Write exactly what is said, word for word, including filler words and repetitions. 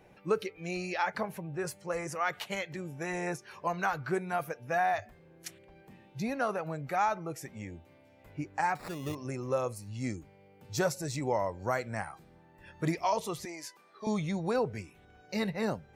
look at me, I come from this place, or I can't do this, or I'm not good enough at that. Do you know that when God looks at you, he absolutely loves you just as you are right now, but he also sees who you will be in him.